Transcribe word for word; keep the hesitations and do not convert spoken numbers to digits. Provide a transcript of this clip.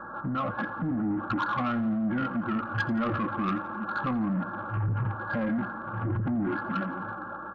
not fully behind the philosopher's stone and foolishness.